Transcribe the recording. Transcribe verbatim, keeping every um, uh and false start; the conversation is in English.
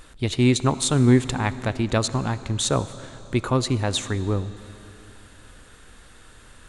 Yet he is not so moved to act that he does not act himself, because he has free will.